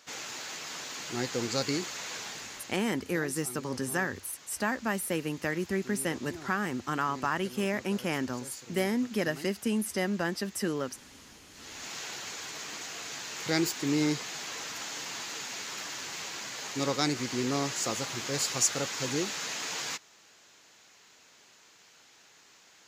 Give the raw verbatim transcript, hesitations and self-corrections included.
And irresistible desserts. Start by saving thirty-three percent with Prime on all body care and candles. Then get a fifteen stem bunch of tulips. Friends, kini norokani video no sajak hampe subscribe kaji.